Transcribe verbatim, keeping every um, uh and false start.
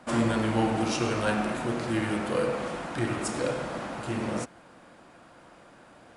I na nivou države najprihvatljivije, to je Pirotska gimnazija.